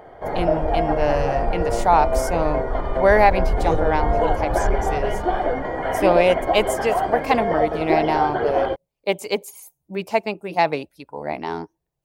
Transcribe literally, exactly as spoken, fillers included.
in in the in the shop, so we're having to jump around with the Type sixes. So it it's just we're kind of merging right now, but it's it's we technically have eight people right now.